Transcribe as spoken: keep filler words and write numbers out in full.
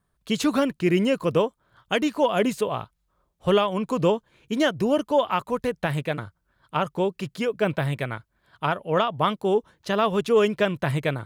ᱠᱤᱪᱷᱩᱜᱟᱱ ᱠᱤᱨᱤᱧᱤᱭᱟᱹ ᱠᱚᱫᱚ ᱟᱹᱰᱤ ᱠᱚ ᱟᱹᱲᱤᱥᱚᱜᱼᱟ ᱾ ᱦᱚᱞᱟ ᱩᱱᱠᱩ ᱫᱚ ᱤᱧᱟᱹᱜ ᱫᱩᱣᱟᱹᱨ ᱠᱚ ᱟᱠᱳᱴ ᱮᱫ ᱛᱟᱦᱮᱸ ᱠᱟᱱᱟ ᱟᱨ ᱠᱚ ᱠᱤᱠᱭᱟᱹᱜ ᱠᱟᱱ ᱛᱟᱦᱮᱸ ᱠᱟᱱᱟ ᱟᱨ ᱚᱲᱟᱜ ᱵᱟᱝ ᱠᱚ ᱪᱟᱞᱟᱣ ᱦᱚᱪᱚ ᱟᱹᱧ ᱠᱟᱱ ᱛᱟᱦᱮᱸ ᱠᱟᱱᱟ ᱾